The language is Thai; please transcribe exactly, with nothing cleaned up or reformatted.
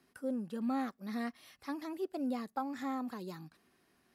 ขึ้นเยอะมากนะคะทั้งๆที่เป็นยาต้องห้ามค่ะอย่าง